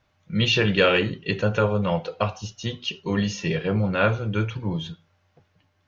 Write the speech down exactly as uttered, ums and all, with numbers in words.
Michèle Gary est intervenante artistique au lycée Raymond Nave de Toulouse.